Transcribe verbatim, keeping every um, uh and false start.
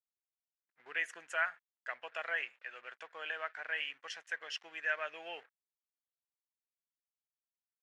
Gure hizkuntza, kanpotarrei edo bertoko elebakarrei inposatzeko eskubidea badugu?